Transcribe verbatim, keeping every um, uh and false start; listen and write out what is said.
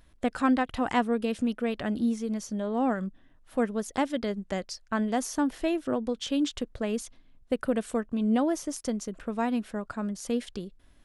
Their conduct, however, gave me great uneasiness and alarm, for it was evident that, unless some favourable change took place, they could afford me no assistance in providing for our common safety.